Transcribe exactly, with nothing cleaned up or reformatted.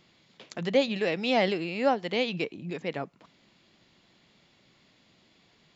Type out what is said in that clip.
After that you look at me I look at you after that you get you get fed up